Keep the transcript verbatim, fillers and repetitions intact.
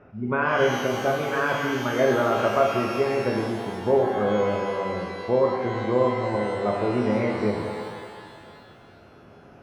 di mare incontaminati, magari dall'altra parte del pianeta che dice, boh, eh, forse un giorno la Polinese